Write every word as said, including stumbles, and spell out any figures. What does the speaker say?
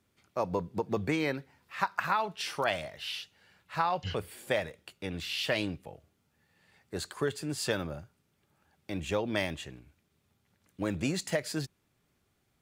Uh, but, but, but Ben, how, how trash, how pathetic and shameful is Kyrsten Sinema and Joe Manchin when these Texas